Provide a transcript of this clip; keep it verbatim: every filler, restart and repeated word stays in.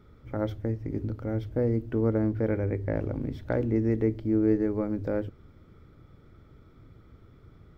Crush খাইছি, কিন্তু crush খাই একটু পরে আমি প্যারাডারে খাইলাম। খাইলে যে এটা কী হয়ে যাবো আমি তো